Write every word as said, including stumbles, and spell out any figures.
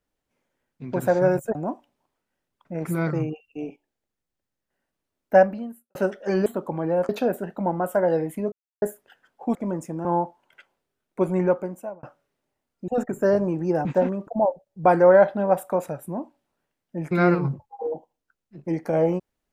pues Interesante. agradecer, ¿no? Claro. Este, también, o sea, el hecho, como el hecho de ser como más agradecido, es justo que mencionó, pues ni lo pensaba. Y tienes que estar en mi vida, también como valorar nuevas cosas, ¿no? El Claro. tiempo, el cariño.